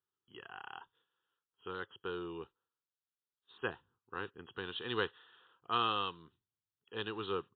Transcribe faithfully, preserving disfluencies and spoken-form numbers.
Yeah. So Expo Se, right, in Spanish. Anyway, um, and it was a